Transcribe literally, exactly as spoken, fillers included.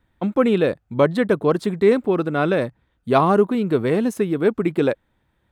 கம்பெனில பட்ஜெட்ட குறைச்சுக்கிட்டே போறதுனால யாருக்கும் இங்க வேலை செய்யவே பிடிக்கல.